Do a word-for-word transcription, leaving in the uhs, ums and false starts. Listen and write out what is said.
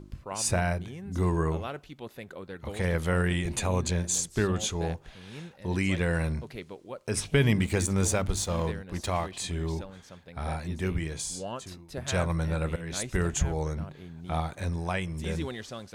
problem sad means. Guru. A lot of people think, oh, they're going okay, a very intelligent, spiritual leader, and, like, and okay, but what it's spinning because in this episode we talk to uh, Indubious, two gentlemen that are very nice spiritual and uh, enlightened. It's easy when you're selling